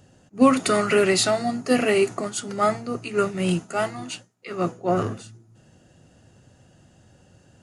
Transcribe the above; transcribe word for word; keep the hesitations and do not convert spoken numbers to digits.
Burton regresó a Monterrey con su mando y los mexicanos evacuados.